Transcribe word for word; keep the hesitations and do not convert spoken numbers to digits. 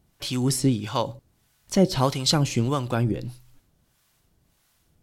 提乌斯以后，在朝廷上询问官员，